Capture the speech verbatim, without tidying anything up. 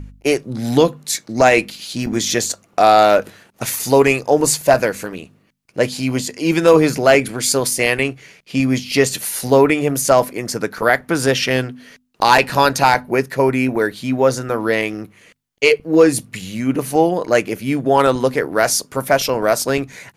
it looked like he was just uh, a floating, almost feather for me. Like he was, even though his legs were still standing, he was just floating himself into the correct position, eye contact with Cody where he was in the ring. It was beautiful. Like if you want to look at rest, professional wrestling